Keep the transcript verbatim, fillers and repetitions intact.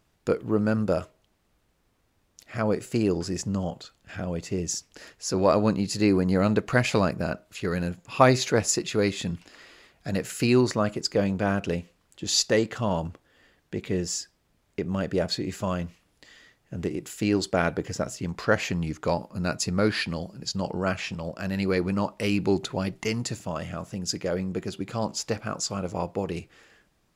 But remember, how it feels is not how it is. So what I want you to do when you're under pressure like that, if you're in a high stress situation and it feels like it's going badly, just stay calm, because it might be absolutely fine. And that it feels bad because that's the impression you've got, and that's emotional and it's not rational. And anyway, we're not able to identify how things are going because we can't step outside of our body.